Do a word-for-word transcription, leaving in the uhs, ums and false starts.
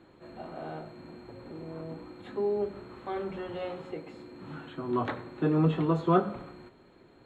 uh, two hundred six. MashaAllah. Can you mention last one?